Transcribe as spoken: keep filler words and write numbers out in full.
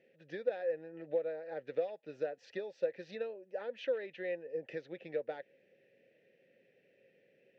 to do that, and what I, I've developed is that skill set. Because, you know, I'm sure Adrian, because we can go back